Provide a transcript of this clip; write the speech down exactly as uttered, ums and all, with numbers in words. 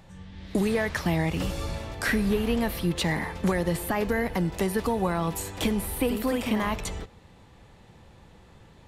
We are Clarity, creating a future where the cyber and physical worlds can safely connect